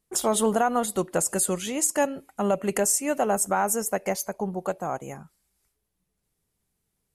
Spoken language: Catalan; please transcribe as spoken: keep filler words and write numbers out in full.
Es resoldran els dubtes que sorgisquen en l'aplicació de les bases d'aquesta convocatòria.